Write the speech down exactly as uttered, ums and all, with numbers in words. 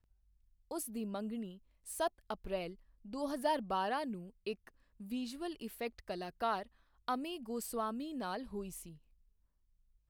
ਉਸ ਦੀ ਮੰਗਣੀ ਸੱਤ ਅਪ੍ਰੈਲ ਦੋ ਹਜ਼ਾਰ ਬਾਰਾਂ ਨੂੰ ਇੱਕ ਵਿਜ਼ੂਅਲ ਇਫੈਕਟ ਕਲਾਕਾਰ ਅਮੈ ਗੋਸਾਵੀ ਨਾਲ ਹੋਈ ਸੀ।